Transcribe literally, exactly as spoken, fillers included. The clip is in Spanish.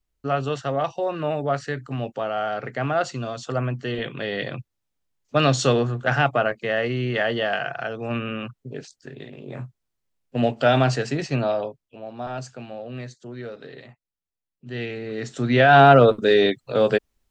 Las dos abajo no va a ser como para recámara, sino solamente, eh, bueno, so- ajá, para que ahí haya algún, este, como camas y así, sino como más como un estudio de, de estudiar o de, o de